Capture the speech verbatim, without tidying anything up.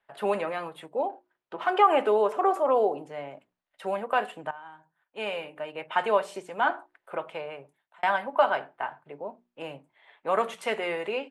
좋은 영향을 주고 또 환경에도 서로서로 인제 좋은 효과를 준다. 예. 그러니까 이게 바디워시지만 그렇게 다양한 효과가 있다. 그리고 예 여러 주체들이